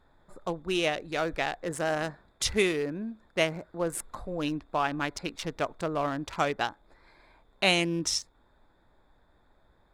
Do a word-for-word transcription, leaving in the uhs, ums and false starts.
aware yoga is a term that was coined by my teacher, Doctor Lauren Tober. And